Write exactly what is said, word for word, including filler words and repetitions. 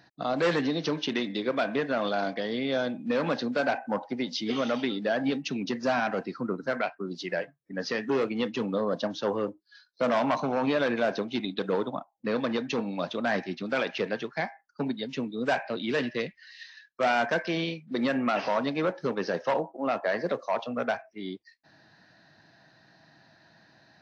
À, đây là những cái chống chỉ định để các bạn biết rằng là cái nếu mà chúng ta đặt một cái vị trí mà nó bị đã nhiễm trùng trên da rồi thì không được phép đặt vào vị trí đấy, thì nó sẽ đưa cái nhiễm trùng đó vào trong sâu hơn. Do đó mà không có nghĩa là đây là chống chỉ định tuyệt đối, đúng không ạ? Nếu mà nhiễm trùng ở chỗ này thì chúng ta lại chuyển ra chỗ khác, không bị nhiễm trùng chúng ta đặt, thôi ý là như thế. Và các cái bệnh nhân mà có những cái bất thường về giải phẫu cũng là cái rất là khó chúng ta đặt, thì